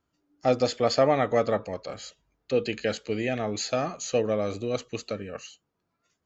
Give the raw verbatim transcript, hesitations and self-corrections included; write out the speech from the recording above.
Es desplaçaven a quatre potes, tot i que es podien alçar sobre les dues posteriors.